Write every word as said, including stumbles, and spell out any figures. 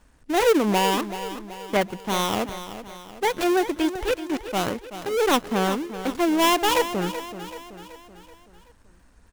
"No, Mamma," said the child. "Let me look at these pictures first, and then I'll come and tell you all about them."